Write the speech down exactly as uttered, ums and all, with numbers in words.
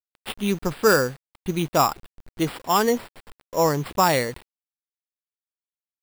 do you prefer to be thought, dishonest or inspired?